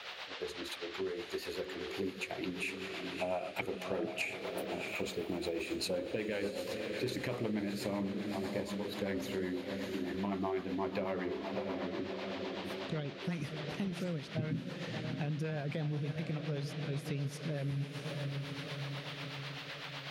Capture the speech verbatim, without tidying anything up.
business to agree this is a complete change uh, of approach uh, across the organisation. So there you go, just a couple of minutes on, on I guess, what's going through you know, my mind and my diary. Great, thanks, thanks very much, Darren. And uh, again, we'll be picking up those those themes. Um,